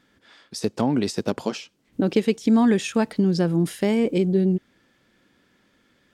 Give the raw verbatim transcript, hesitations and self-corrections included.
cet angle et cette approche ? Donc effectivement, le choix que nous avons fait est de